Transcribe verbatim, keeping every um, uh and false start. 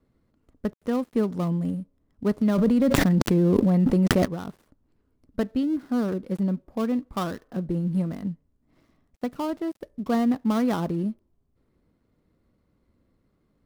but still feel lonely, with nobody to turn to when things get rough. But being heard is an important part of being human. Psychologist Glenn Moriarty